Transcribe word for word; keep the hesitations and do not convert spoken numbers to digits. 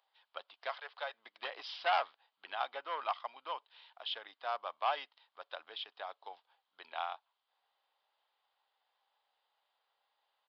ותיקח רבקה את בגדי עשיו, בנה הגדול, החמודות, אשר איתה בבית, ותלבש את יעקב בנה